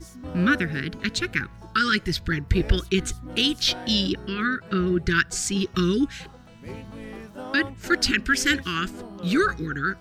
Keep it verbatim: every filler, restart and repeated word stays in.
Motherhood at checkout. I like this bread, people. It's H E R O dot C O. But for ten percent off your order